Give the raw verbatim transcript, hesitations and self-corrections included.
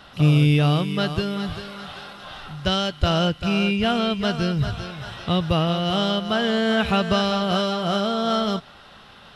की आमद दाता की आमद अबा मरहबा।